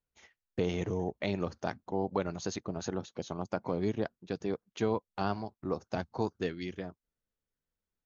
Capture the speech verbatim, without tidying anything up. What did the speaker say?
Pero en los tacos, bueno, no sé si conoces los que son los tacos de birria. Yo te digo, yo amo los tacos de birria.